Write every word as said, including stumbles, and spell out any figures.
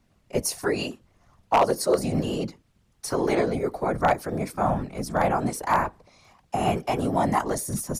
It's free. All the tools you need to literally record right from your phone is right on this app. And anyone that listens to